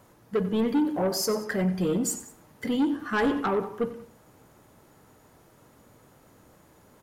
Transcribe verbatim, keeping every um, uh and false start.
The building also contains three high output